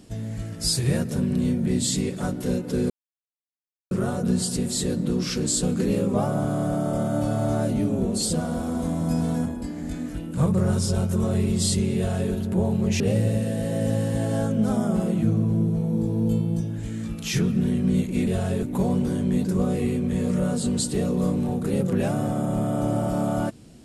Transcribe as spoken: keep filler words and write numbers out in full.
Светом небеси от этой радости все души согреваются. Образа твои сияют помышленною, чудными и иконами твоими разум с телом укрепляет.